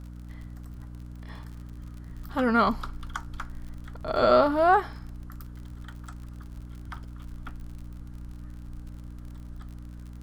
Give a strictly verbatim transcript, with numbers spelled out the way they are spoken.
I don't know. Uh-huh.